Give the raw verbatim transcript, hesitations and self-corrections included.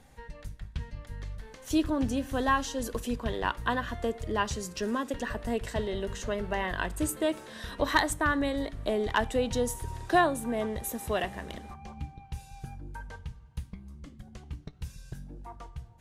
فيكن تضيفوا لاشز وفيكن لا. انا حطيت لاشز دراماتيك لحتى هيك خلي اللوك شوي مبين ارتستيك، وحاستعمل الاوتريجس كيرلز من سيفورا كمان.